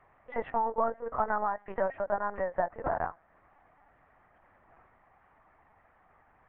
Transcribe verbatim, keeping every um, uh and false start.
چشمامو باز میکنم و از بیدار شدنم لذت میبرم.